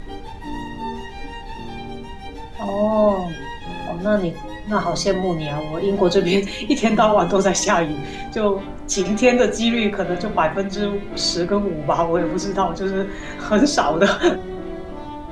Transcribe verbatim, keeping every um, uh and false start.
哦，哦，那你那好羡慕你啊！我英国这边一天到晚都在下雨，就晴天的几率可能就百分之十跟五吧，我也不知道，就是很少的。